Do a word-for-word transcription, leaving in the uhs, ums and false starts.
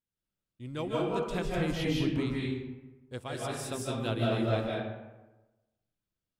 You know, you know what, what the temptation, temptation would be if I said something nutty like that?